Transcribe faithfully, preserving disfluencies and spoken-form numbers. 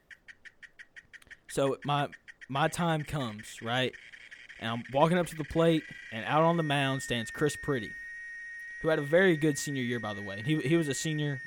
So my my time comes, right? And I'm walking up to the plate, and out on the mound stands Chris Pretty, who had a very good senior year, by the way. He he was a senior